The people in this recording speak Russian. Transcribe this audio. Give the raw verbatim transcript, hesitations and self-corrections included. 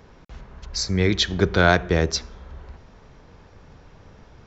смерч в гта пять